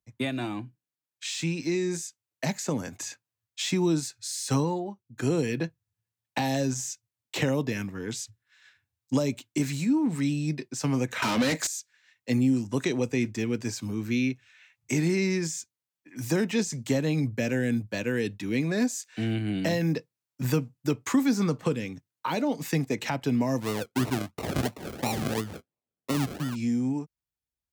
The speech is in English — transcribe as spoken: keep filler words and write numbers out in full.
Yeah, no. She is excellent. She was so good as Carol Danvers. Like, if you read some of the comics and you look at what they did with this movie, it is, they're just getting better and better at doing this. Mm-hmm. And the the proof is in the pudding. I don't think that Captain Marvel is a M C U